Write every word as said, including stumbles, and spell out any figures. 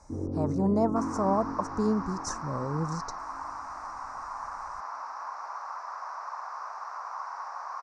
Have you never thought of being betrothed?